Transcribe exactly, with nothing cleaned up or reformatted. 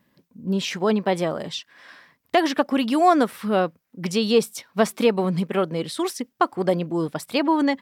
ничего не поделаешь. Так же, как у регионов, где есть востребованные природные ресурсы, покуда они будут востребованы,